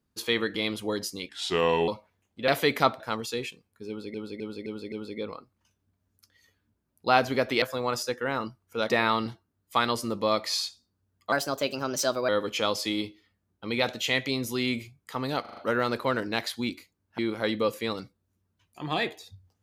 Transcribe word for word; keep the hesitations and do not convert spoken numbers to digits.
favorite games word sneak. So you F A Cup conversation because it was a it was a it was a it was a it was a good one. Lads, we got the definitely want to stick around for that down finals in the books. Arsenal taking home the silverware over Chelsea, and we got the Champions League coming up right around the corner next week. How you, how are you both feeling? I'm hyped.